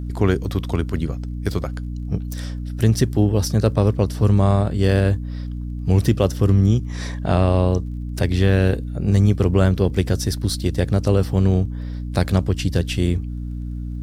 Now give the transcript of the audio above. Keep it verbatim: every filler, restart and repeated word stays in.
odkudkoliv podívat. Je to tak? V principu vlastně ta Power Platforma je multiplatformní, a, takže není problém tu aplikaci spustit jak na telefonu, tak na počítači.